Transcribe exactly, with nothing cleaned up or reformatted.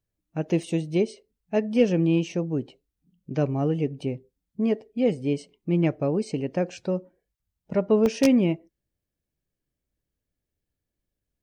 А ты все здесь? А где же мне еще быть? Да мало ли где. Нет, я здесь. Меня повысили, так что... Про повышение...